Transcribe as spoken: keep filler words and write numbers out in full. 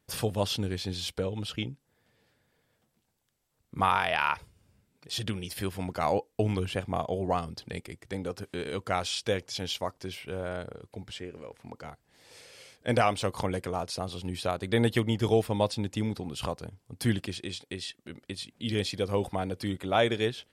volwassener is in zijn spel misschien. Maar ja, ze doen niet veel voor elkaar onder, zeg maar, allround, denk ik. Ik denk dat uh, elkaars sterktes en zwaktes uh, compenseren wel voor elkaar. En daarom zou ik gewoon lekker laten staan zoals het nu staat. Ik denk dat je ook niet de rol van Mats in het team moet onderschatten. Natuurlijk is, is, is, is iedereen ziet dat Hoogma een natuurlijke leider is.